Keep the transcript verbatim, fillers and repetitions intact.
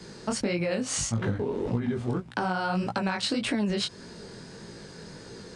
Las Vegas. Okay. Ooh. What do you do for work? Um, I'm actually transitioning.